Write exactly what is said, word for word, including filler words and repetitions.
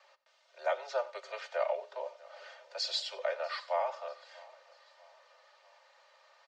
Langsam begriff der Autor, dass es zu einer Sprache